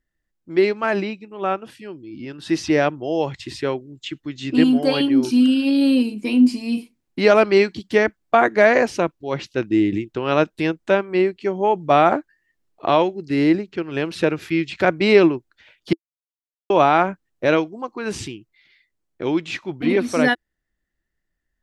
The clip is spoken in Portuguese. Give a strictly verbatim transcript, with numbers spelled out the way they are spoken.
meio maligno lá no filme. E eu não sei se é a morte, se é algum tipo de demônio. Entendi, entendi. E ela meio que quer pagar essa aposta dele. Então ela tenta meio que roubar algo dele, que eu não lembro se era um fio de cabelo, que doar, era alguma coisa assim. Eu descobri Ele a fra... precisa